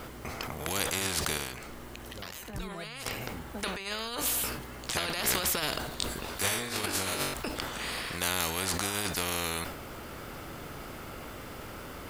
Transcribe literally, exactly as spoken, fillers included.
What is good? The rent, the bills. So that's what's up. That is what's up. Nah, what's good? The